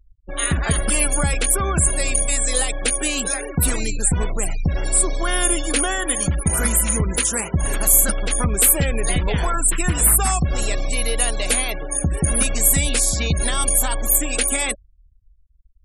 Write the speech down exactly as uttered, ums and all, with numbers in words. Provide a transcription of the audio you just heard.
I get right to it, stay busy like the bee. Kill niggas with rap, so where the humanity? Crazy on the track, I suffer from insanity. My words kill you softly, I did it underhanded. Niggas ain't shit, now I'm talking to your cat.